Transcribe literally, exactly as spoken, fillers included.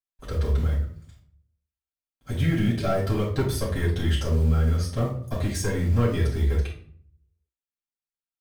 oktatott meg. A gyűrűt állítólag több szakértő is tanulmányozta, akik szerint nagy értéket